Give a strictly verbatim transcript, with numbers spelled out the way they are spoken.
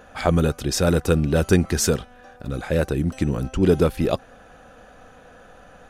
حملت رسالة لا تنكسر: أن الحياة يمكن أن تولد في أقل